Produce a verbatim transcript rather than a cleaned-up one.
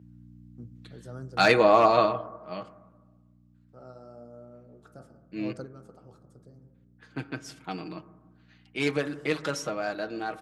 زمان زمان. ايوه اه اه اه. فاختفى هو مم. تقريبا، فتح واختفى تاني. سبحان الله. ايه بقى ايه القصه بقى؟ لازم نعرف